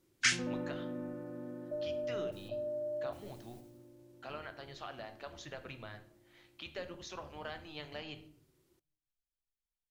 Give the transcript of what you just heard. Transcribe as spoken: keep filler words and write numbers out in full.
Mekah. Kita ni, kamu tu, kalau nak tanya soalan, kamu sudah beriman. Kita ada usrah nurani yang lain.